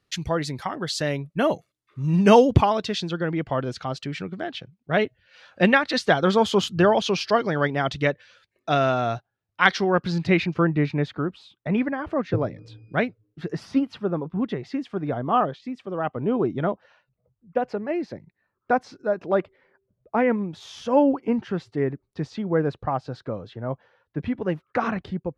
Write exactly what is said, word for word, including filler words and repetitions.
parties in Congress saying, no, no politicians are going to be a part of this constitutional convention, right? And not just that, there's also they're also struggling right now to get uh, actual representation for indigenous groups and even Afro-Chileans, right? Seats for the Mapuche, seats for the Aymara, seats for the Rapa Nui, you know? That's amazing. That's that like, I am so interested to see where this process goes, you know? The people, they've got to keep up